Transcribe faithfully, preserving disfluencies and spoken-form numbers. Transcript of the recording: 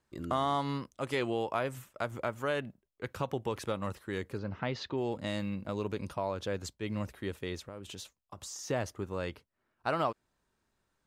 In the... Um. Okay. Well, I've I've I've read a couple books about North Korea because in high school and a little bit in college, I had this big North Korea phase where I was just obsessed with like I don't know.